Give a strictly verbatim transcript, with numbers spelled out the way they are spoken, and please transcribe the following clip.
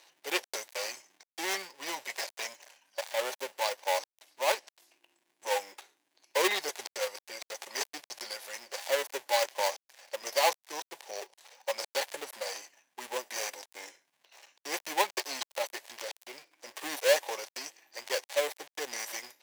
But it's okay. Soon we'll be getting a Hereford bypass. Right? Wrong. Only the Conservatives are committed to delivering the Hereford bypass, and without your support, on the second of May, we won't be able to. So if you want to ease traffic congestion, improve air quality, and get Herefordshire moving,